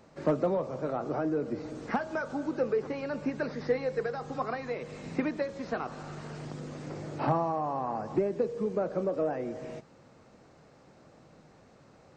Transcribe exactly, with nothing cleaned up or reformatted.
فالدموع فقط وحن لو دش هاد ما كوجو دنبيسay inantii dal shisheeyay dibada ku maqnayde tibintii shanaad ha deedadku ma ka maqlay